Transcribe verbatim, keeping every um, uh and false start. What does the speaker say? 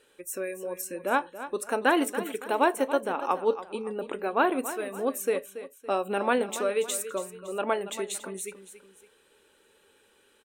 свои эмоции, да, вот скандалить, конфликтовать, это да, а вот именно проговаривать свои эмоции в нормальном человеческом, в нормальном человеческом языке.